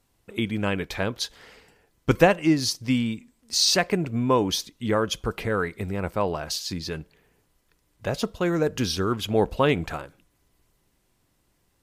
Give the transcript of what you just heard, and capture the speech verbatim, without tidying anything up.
eighty-nine attempts. But that is the second most yards per carry in the N F L last season. That's a player that deserves more playing time.